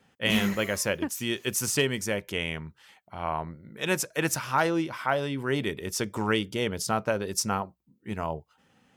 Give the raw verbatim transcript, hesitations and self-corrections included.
And like I said, it's the it's the same exact game, um, and it's and it's highly highly rated. It's a great game. It's not that it's not you know